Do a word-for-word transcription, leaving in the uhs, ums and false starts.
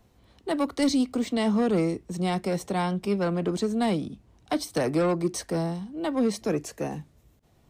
nebo kteří Krušné hory z nějaké stránky velmi dobře znají, ať z té geologické nebo historické.